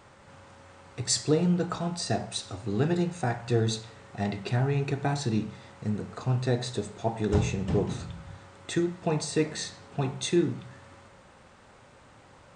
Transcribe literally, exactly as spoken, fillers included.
Explain the concepts of limiting factors and carrying capacity in the context of population growth. two point six point two